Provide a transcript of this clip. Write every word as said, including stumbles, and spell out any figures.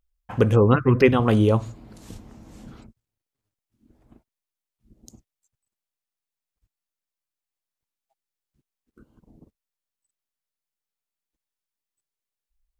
Bình thường á, routine ông là gì không?